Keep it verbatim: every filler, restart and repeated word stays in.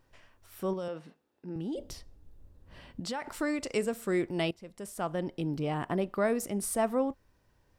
full of meat? Jackfruit is a fruit native to southern India, and it grows in several